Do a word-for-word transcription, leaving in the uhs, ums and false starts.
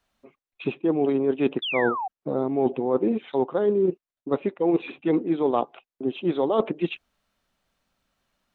sistemului energetic al Moldovei și al Ucrainei va fi ca un sistem izolat. Deci izolat, deci